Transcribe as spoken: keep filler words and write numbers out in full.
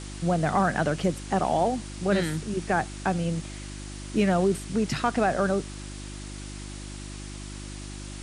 when there aren't other kids at all? What mm. if you've got, I mean, you know, we we talk about